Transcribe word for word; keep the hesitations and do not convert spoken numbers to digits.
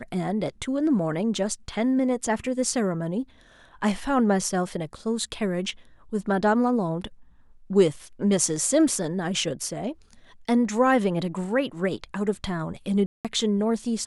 and at two in the morning, just ten minutes after the ceremony, I found myself in a close carriage with Madame Lalande, with Missus Simpson, I should say, and driving at a great rate out of town in a direction northeast